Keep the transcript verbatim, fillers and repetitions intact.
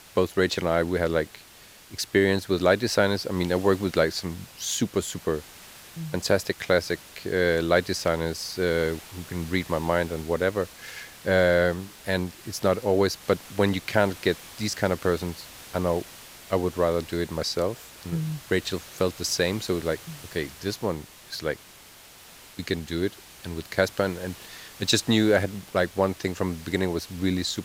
both Rachel and I, we had like experience with light designers. I mean, I worked with like some super, super mm. fantastic classic uh, light designers uh, who can read my mind and whatever. Um, and it's not always, but when you can't get these kind of persons, I know I would rather do it myself. And mm. Rachel felt the same. So like, okay, this one is like, we can do it. And with Casper, and, and I just knew I had like one thing from the beginning was really super